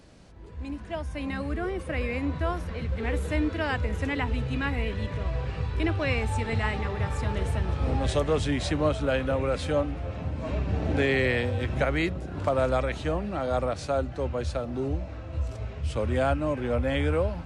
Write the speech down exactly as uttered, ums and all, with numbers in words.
Ministro, se inauguró en Fraiventos el primer centro de atención a las víctimas de delito. ¿Qué nos puede decir de la inauguración del centro? Nosotros hicimos la inauguración de CAVID para la región, Agarra Salto, Paysandú, Soriano, Río Negro.